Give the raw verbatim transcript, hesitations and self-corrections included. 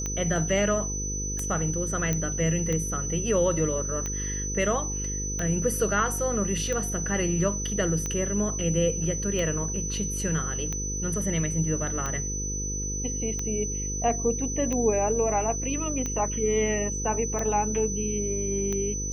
è davvero spaventosa, ma è davvero interessante. Io odio l'horror, però eh, in questo caso non riuscivo a staccare gli occhi dallo schermo ed è, gli attori erano eccezionali. Non so se ne hai mai sentito parlare. Sì, sì, ecco, tutte e due. Allora, la prima mi sa che stavi parlando di